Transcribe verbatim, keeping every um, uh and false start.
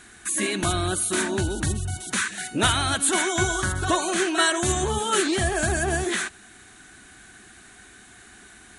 세마소 나초 동마로야